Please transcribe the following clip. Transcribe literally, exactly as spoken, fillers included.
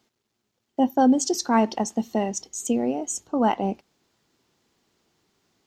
The film is described as the first "serious, poetic"